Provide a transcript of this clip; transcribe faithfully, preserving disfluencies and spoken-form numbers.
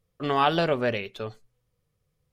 al Rovereto.